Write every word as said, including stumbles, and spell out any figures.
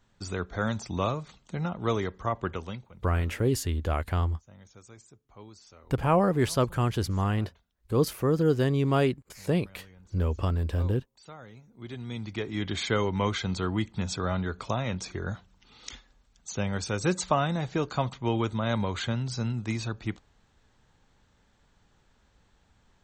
their parents' love, they're not really a proper delinquent. Brian Tracy dot com. Sanger says, I suppose so. The power of your subconscious mind goes further than you might think. No pun intended. Oh, sorry, we didn't mean to get you to show emotions or weakness around your clients here. Sanger says, it's fine. I feel comfortable with my emotions, and these are people.